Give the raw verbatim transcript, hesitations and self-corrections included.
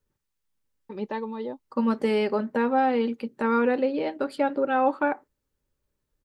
mitad como yo. Como te contaba, el que estaba ahora leyendo, hojeando una hoja,